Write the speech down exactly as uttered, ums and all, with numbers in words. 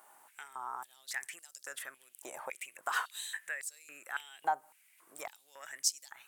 啊、呃，然后想听到的歌全部也会听得到，对，所以啊、呃，那呀，我很期待